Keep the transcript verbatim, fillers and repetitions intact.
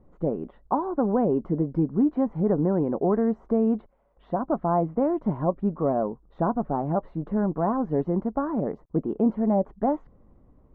stage, all the way to the did we just hit a million orders stage, Shopify's there to help you grow. Shopify helps you turn browsers into buyers with the internet's best